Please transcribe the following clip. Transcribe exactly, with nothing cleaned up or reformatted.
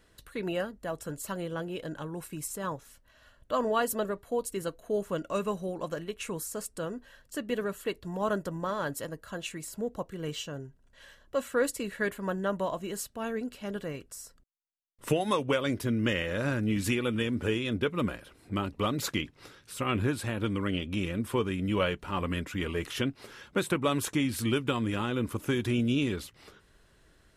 Premier Dalton Sangilangi in Alofi South. Don Wiseman reports there's a call for an overhaul of the electoral system to better reflect modern demands and the country's small population. But first he heard from a number of the aspiring candidates. Former Wellington Mayor, New Zealand M P and diplomat Mark Blumsky has thrown his hat in the ring again for the Niue parliamentary election. Mister Blumsky's lived on the island for thirteen years.